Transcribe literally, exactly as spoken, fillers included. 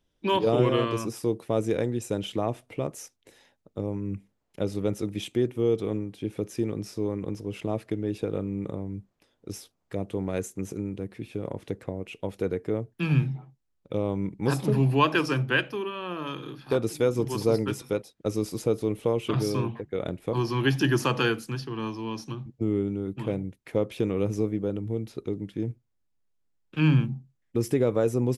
noch, Ja, ja, das oder? ist so quasi eigentlich sein Schlafplatz. Ähm, also wenn es irgendwie spät wird und wir verziehen uns so in unsere Schlafgemächer, dann ähm, ist Gato meistens in der Küche, auf der Couch, auf der Decke. Hm. Ähm, Hat, musste, wo, wo hat er sein Bett oder ja, hat, das wäre wo ist das sozusagen das Bett? Bett. Also es ist halt so eine Ach flauschige so. Decke einfach. Aber so ein richtiges hat er jetzt nicht oder sowas, ne? Nö, nö, Ja. kein Körbchen oder so wie bei einem Hund irgendwie. Hm. Lustigerweise